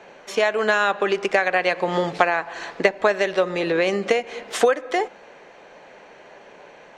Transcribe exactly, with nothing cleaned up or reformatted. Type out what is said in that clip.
Iniciar una política agraria común para después del dos mil veinte fuerte.